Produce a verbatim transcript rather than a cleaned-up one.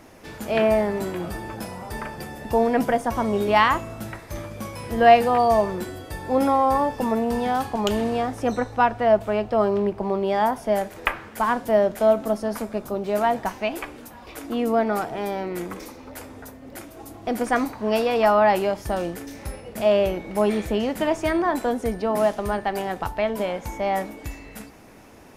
eh, con una empresa familiar. Luego, uno como niño, como niña, siempre es parte del proyecto en mi comunidad, ser parte de todo el proceso que conlleva el café. Y bueno, eh, empezamos con ella y ahora yo soy, eh, voy a seguir creciendo, entonces yo voy a tomar también el papel de ser